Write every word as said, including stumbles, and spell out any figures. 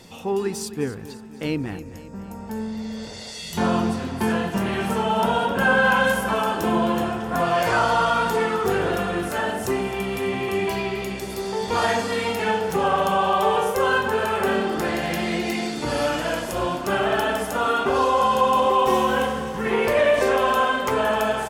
Holy Spirit, amen.